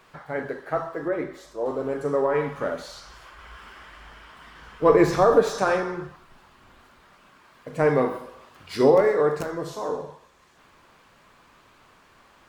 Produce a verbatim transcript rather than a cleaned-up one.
Time to cut the grapes, throw them into the wine press. Well, is harvest time a time of joy or a time of sorrow?